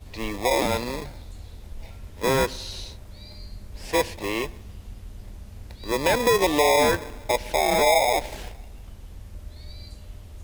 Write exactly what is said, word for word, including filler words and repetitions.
one, verse fifty, remember the Lord afar off,